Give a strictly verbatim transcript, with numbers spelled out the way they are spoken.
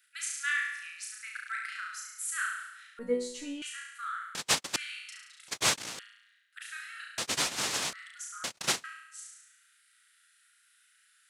Missus Merrithew said the big brick house itself, with its trees and vines, really tempted. But for whom? It was not nice.